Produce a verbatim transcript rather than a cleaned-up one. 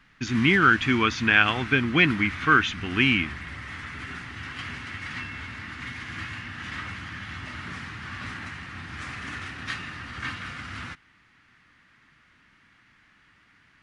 is nearer to us now than when we first believed.